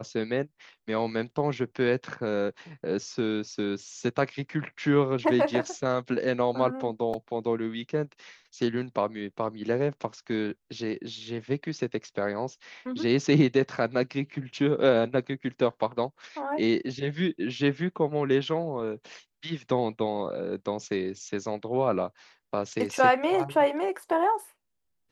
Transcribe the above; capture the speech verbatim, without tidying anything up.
semaine, mais en même temps, je peux être euh, euh, ce, ce- cette agriculture, je vais dire, simple et normale Mhm. pendant, pendant le week-end. C'est l'une parmi, parmi les rêves parce que j'ai, j'ai vécu cette expérience. Mhm. J'ai essayé d'être un agriculteur, euh, un agriculteur, pardon, Ouais. et j'ai vu, j'ai vu comment les gens euh, vivent dans, dans, euh, dans ces, ces endroits-là. Bah, Et c'est, tu c'est as aimé, pas tu as aimé l'expérience?